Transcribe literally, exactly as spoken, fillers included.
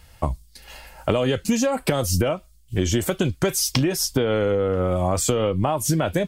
Bon. Alors, il y a plusieurs candidats et j'ai fait une petite liste euh, en ce mardi matin